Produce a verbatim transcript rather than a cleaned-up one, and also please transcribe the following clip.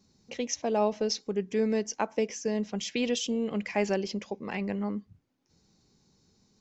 Kriegsverlaufes wurde Dömitz abwechselnd von schwedischen und kaiserlichen Truppen eingenommen.